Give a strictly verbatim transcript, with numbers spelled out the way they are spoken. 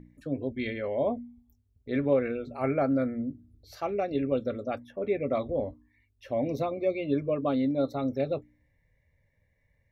중소비예요. 일벌 알 낳는 산란 일벌들을 다 처리를 하고 정상적인 일벌만 있는 상태에서